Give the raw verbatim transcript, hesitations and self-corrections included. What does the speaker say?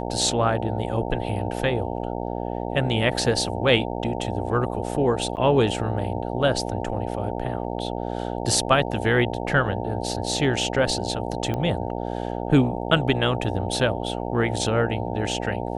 to slide in the open hand failed, and the excess of weight due to the vertical force always remained less than twenty-five pounds, despite the very determined and sincere stresses of the two men, who, unbeknown to themselves, were exerting their strength